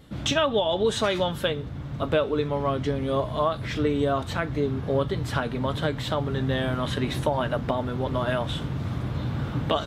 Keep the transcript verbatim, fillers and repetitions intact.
Do you know what? I will say one thing about Willie Monroe Junior I actually uh, tagged him, or I didn't tag him, I tagged someone in there and I said he's fine, a bum and whatnot else. But